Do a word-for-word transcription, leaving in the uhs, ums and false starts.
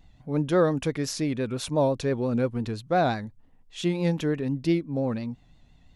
When Durham took his seat at a small table and opened his bag, she entered in deep mourning.